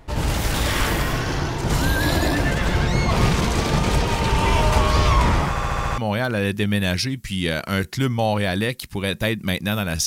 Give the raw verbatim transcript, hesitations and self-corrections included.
Montréal allait déménager, puis euh, un club montréalais qui pourrait être maintenant dans la